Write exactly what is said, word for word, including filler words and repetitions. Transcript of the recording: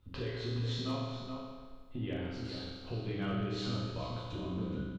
Takes a snuff, he asks, holding out his snuff box to a woman.